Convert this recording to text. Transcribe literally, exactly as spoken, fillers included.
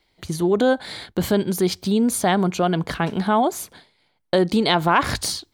Episode befinden sich Dean, Sam und John im Krankenhaus. Äh, Dean erwacht